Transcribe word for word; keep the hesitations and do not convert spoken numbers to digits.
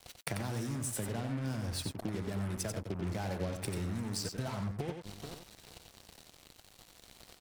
canale Instagram su cui abbiamo iniziato a pubblicare qualche news lampo.